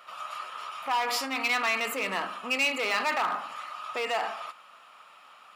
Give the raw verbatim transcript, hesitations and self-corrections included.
Fraction എങ്ങനെയാണ് minus ചെയ്യുന്നത്, ഇങ്ങനെയും ചെയ്യാം കേട്ടോ. അപ്പം ഇത്